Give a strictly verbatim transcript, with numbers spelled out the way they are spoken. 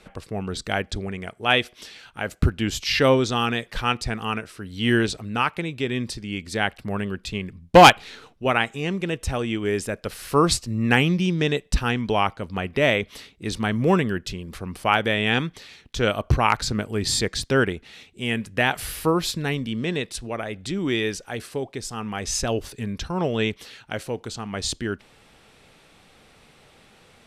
Performer's Guide to Winning at Life. I've produced shows on it, content on it for years. I'm not going to get into the exact morning routine, but what I am going to tell you is that the first ninety minute time block of my day is my morning routine from five A M to approximately six thirty. And that first ninety minutes, what I do is I focus on myself internally. I focus on my spirit.